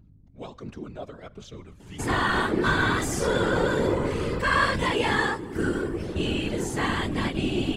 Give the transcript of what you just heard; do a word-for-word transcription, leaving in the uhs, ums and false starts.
Welcome to another episode of V. Samasu, kagayaku, hiru sanari.